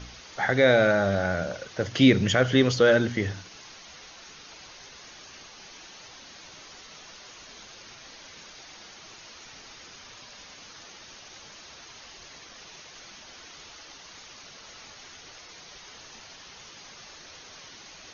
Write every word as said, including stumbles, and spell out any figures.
حاجة تفكير، مش عارف ليه مستواي اقل فيها.